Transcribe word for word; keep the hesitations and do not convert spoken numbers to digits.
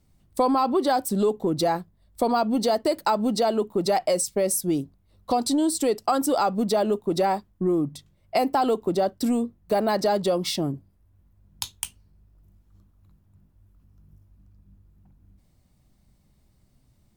From Abuja to Lokoja, from Abuja take Abuja-Lokoja Expressway, continue straight onto Abuja-Lokoja Road, enter Lokoja through Ganaja Junction.